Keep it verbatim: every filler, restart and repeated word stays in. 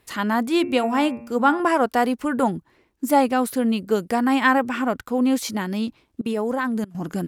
साना दि बेवहाय गोबां भारतारिफोर दं, जाय गावसोरनि गोग्गानाय आरो भारतखौ नेवसिनानै बेयाव रां दोनहरगोन।